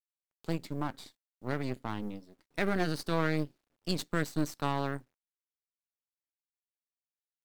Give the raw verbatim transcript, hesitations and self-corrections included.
play too much wherever you find music. Everyone has a story. Each person a scholar.